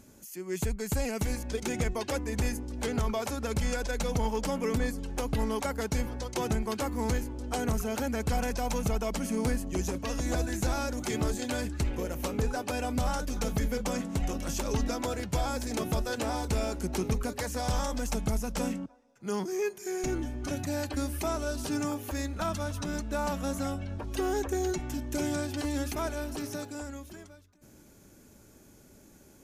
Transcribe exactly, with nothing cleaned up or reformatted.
Se wish que sem a vez, liguei pra quatro e disse que não bato daqui até que eu morro o compromisso. Tô com louca cativo, podem contar com isso. A nossa renda é cara e tava usada pro juiz. E hoje é pra realizar o que imaginei. Por a família beira mar, tudo a viver bem. Toda saúde, amor e paz e não falta nada. Que tudo que aquece a alma esta casa tem. Não entendo pra que é que falas se no final vais me dar razão. Tô atento, tenho as minhas falhas e sei que no fim vais...